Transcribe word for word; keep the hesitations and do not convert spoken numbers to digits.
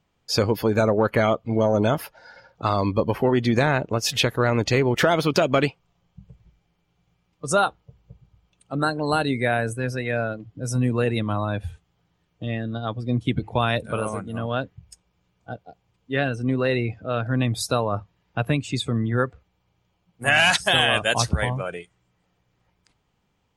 So hopefully that'll work out well enough. Um, but before we do that, let's check around the table. Travis, what's up, buddy? What's up? I'm not gonna lie to you guys. There's a uh, there's a new lady in my life, and I was gonna keep it quiet, but oh, I was like, no. you know what? I, I, yeah, there's a new lady. Uh, her name's Stella. I think she's from Europe. Nah, that's Occupant. Right, buddy.